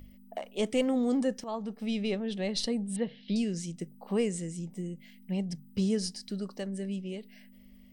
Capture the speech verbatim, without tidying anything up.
até no mundo atual do que vivemos, não é? Cheio de desafios e de coisas e de, não é? De peso de tudo o que estamos a viver.